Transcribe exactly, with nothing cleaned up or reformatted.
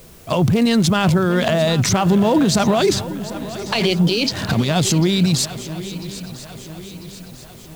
Opinions Matter uh, travel mug, is that right? I did indeed. And we asked a really